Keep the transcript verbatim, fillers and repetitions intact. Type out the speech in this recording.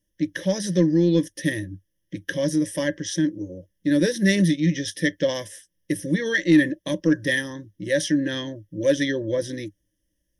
because of the rule of ten, because of the five percent rule, you know, those names that you just ticked off, if we were in an up or down, yes or no, was he or wasn't he,